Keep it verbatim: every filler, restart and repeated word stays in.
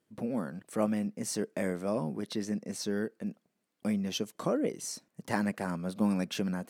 born from an Isser Erva, which is an Isser, an Oynish of Kores. The Tanna Kamma is going like Shimon